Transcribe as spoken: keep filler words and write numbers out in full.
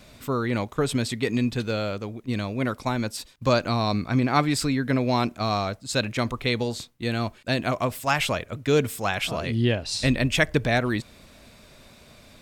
for, you know, Christmas. You're getting into the, the you know, winter climates. But, um, I mean, obviously you're going to want uh, a set of jumper cables, you know, and a, a flashlight, a good flashlight. Uh, yes. And, and check the batteries.